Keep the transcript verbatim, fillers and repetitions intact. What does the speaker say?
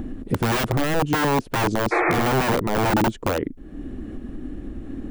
If you have harmed you in this business, remember that my lady was great.